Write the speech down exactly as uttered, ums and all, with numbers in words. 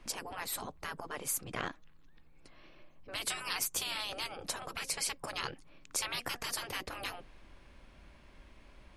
제공할 수 없다고 말했습니다. 미중 에스티에이는 천구백칠십구 년 지미 카터 전 대통령